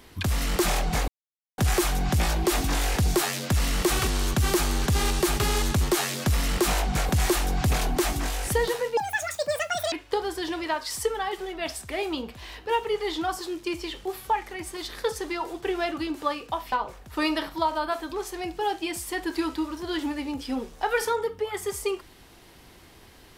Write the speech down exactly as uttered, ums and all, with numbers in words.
Semanais do Universo Gaming. Para abrir as nossas notícias, o Far Cry seis recebeu o primeiro gameplay oficial. Foi ainda revelada a data de lançamento para o dia sete de outubro de dois mil e vinte e um. A versão de P S cinco